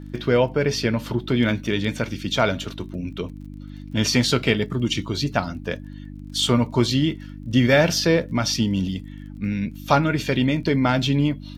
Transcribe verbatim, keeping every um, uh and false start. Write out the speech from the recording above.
le tue opere siano frutto di un'intelligenza artificiale a un certo punto, nel senso che le produci così tante, sono così diverse ma simili, mh, fanno riferimento a immagini